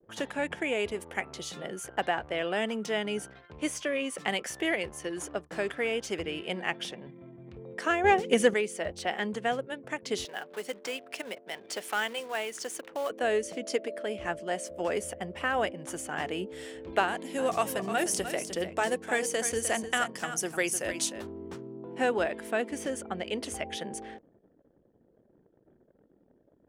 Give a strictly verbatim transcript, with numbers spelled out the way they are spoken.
to co-creative practitioners about their learning journeys, histories and experiences of co-creativity in action. Kyra is a researcher and development practitioner with a deep commitment to finding ways to support those who typically have less voice and power in society, but who are often most affected by the processes and outcomes of research. Her work focuses on the intersections